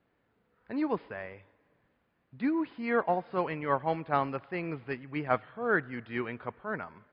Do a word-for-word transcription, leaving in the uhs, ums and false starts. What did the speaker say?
And you will say, "Do here also in your hometown the things that we have heard you do in Capernaum."